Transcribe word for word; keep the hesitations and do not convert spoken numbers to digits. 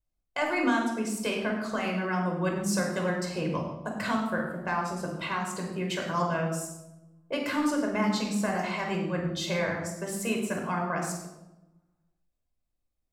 Every month, we stake our claim around the wooden circular table, a comfort for thousands of past and future elbows. It comes with a matching set of heavy wooden chairs, the seats and armrests